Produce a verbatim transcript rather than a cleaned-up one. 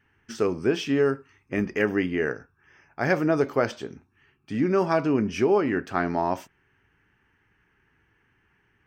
so this year and every year. I have another question. Do you know how to enjoy your time off?